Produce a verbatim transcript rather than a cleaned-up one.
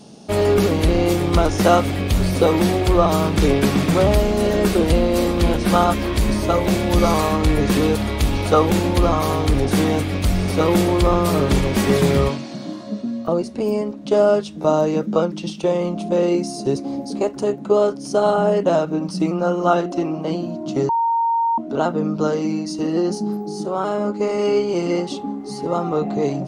Myself for so long, been wearing a smile for so long, it's real, so long, it's real, so long, it's real. Always being judged by a bunch of strange faces, scared to go outside, haven't seen the light in ages. But I've been places, so I'm okay-ish, so I'm okay.